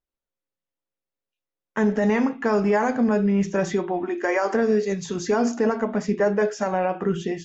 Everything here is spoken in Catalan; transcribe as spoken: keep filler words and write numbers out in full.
Entenem que el diàleg amb l'administració pública i altres agents socials té la capacitat d'accelerar processos.